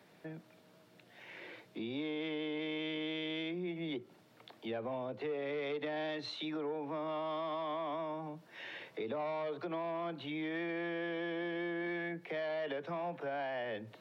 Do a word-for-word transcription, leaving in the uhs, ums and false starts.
Et il y avantait d'un si gros vent, et lorsque non Dieu, quelle tempête!